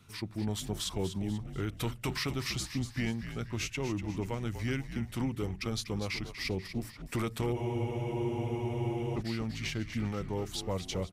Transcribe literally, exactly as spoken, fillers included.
północno-wschodnim, to, to przede wszystkim piękne kościoły budowane wielkim trudem często naszych przodków, które to potrzebują dzisiaj pilnego wsparcia.